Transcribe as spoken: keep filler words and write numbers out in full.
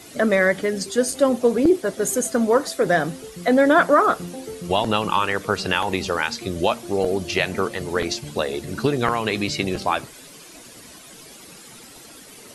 Americans just don't believe that the system works for them, and they're not wrong. Well-known on-air personalities are asking what role gender and race played, including our own A B C News Live